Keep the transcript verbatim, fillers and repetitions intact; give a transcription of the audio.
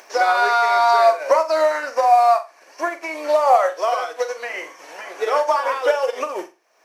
No, uh, brothers are freaking large. large. That's what it means. Nobody tells Luke